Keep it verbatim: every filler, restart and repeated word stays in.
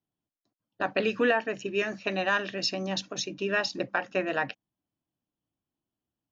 La película recibió en general reseñas positivas de parte de la crítica.